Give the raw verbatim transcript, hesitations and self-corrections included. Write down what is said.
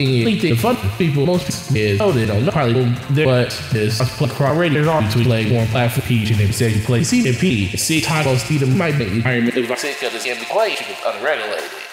The fun people, most people is, oh, they don't know, probably there, but there's already there's all between like one platform Peach and then say you play C and P. See, titles, see the might be environment. If I say because it's gonna be quiet, you can unregulated.